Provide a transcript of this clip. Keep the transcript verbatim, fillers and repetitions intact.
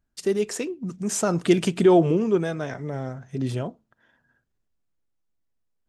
Teria que ser insano, porque ele que criou o mundo, né, na, na religião.